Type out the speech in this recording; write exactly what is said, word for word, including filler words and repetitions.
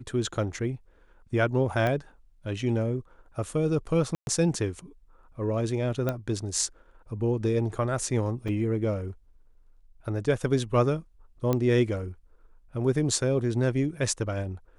to his country, the Admiral had, as you know, a further personal incentive arising out of that business aboard the Encarnacion a year ago, and the death of his brother, Don Diego, and with him sailed his nephew Esteban,